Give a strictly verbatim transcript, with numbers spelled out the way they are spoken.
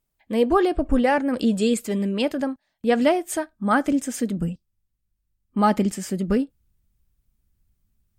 Наиболее популярным и действенным методом является матрица судьбы. Матрица судьбы